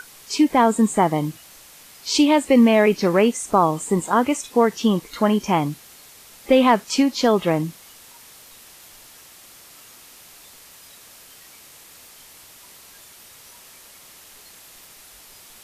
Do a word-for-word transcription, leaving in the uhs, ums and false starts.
two thousand seven. She has been married to Rafe Spall since August fourteenth, twenty ten. They have two children.